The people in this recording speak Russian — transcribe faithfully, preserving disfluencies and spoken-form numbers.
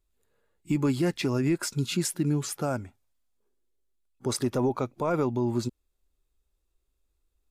ибо я человек с нечистыми устами». После того, как Павел был вознесен